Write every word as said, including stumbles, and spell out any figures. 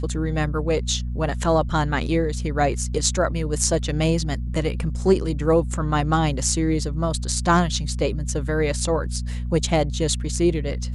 to remember which, when it fell upon my ears, he writes, it struck me with such amazement that it completely drove from my mind a series of most astonishing statements of various sorts which had just preceded it.